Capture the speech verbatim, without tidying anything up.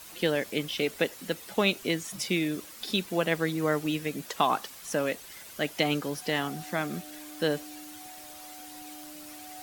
in shape, but the point is to keep whatever you are weaving taut, so it like dangles down from the